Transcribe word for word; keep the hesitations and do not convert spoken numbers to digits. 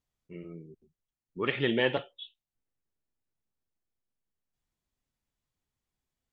مم. مريح للمعدة.